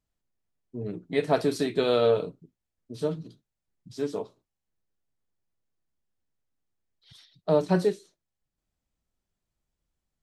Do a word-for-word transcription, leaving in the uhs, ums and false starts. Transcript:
嗯，因为它就是一个，你说你是说，呃，它就